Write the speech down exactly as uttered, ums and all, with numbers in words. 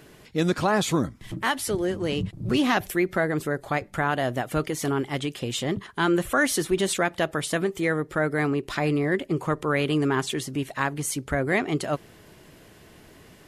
in the classroom. Absolutely. We have three programs we're quite proud of that focus in on education. Um, the first is we just wrapped up our seventh year of a program we pioneered, incorporating the Masters of Beef Advocacy program into